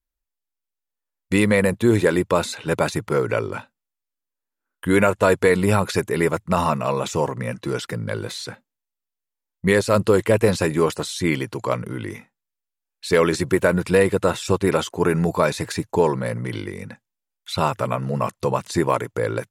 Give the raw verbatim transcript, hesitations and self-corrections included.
Viimeinen tyhjä lipas lepäsi pöydällä. Kyynärtaipeen lihakset elivät nahan alla sormien työskennellessä. Mies antoi kätensä juosta siilitukan yli. Se olisi pitänyt leikata sotilaskurin mukaiseksi kolmeen milliin. Saatanan munattomat sivaripellet.